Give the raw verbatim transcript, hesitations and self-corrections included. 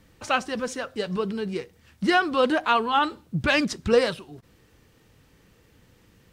Start step yeah building it. Yeah build around bench players.